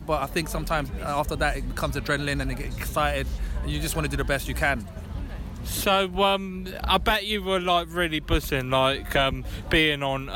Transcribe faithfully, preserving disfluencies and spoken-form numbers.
But I think sometimes after that it becomes adrenaline and you get excited and you just want to do the best you can. So um, I bet you were like really buzzing, like um, being on